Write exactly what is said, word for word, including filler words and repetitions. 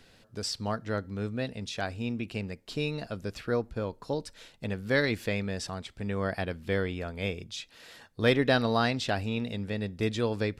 the smart drug movement, and Shaheen became the king of the thrill pill cult and a very famous entrepreneur at a very young age. Later down the line, Shaheen invented digital vapor